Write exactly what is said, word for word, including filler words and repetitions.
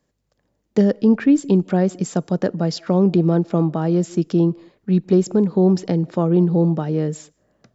The increase in price is supported by strong demand from buyers seeking replacement homes and foreign home buyers.